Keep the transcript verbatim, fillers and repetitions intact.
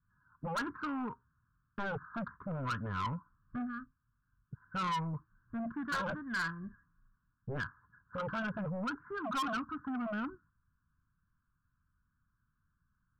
Well, I'm so uh, sixteen right now. Mm-hmm. So in two thousand nine. Uh, yes. So I'm trying to think, would she have grown up with Sailor Moon?